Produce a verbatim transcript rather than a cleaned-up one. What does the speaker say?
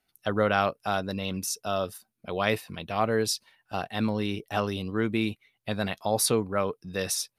I wrote out uh, the names of my wife and my daughters, uh, Emily, Ellie, and Ruby. And then I also wrote this